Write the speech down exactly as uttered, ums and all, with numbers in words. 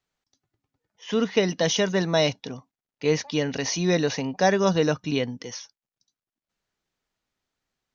Surge el taller del maestro, que es quien recibe los encargos de los clientes.